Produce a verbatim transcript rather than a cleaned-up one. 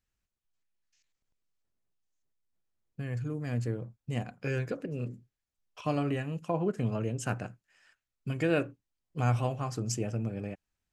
เออถ้าลูกแมวเจอเนี่ยเออก็เป็นพอเราเลี้ยงพอพูดถึงเราเลี้ยงสัตว์อ่ะมันก็จะมาพร้อมความสูญเสียเสมอเลยอะ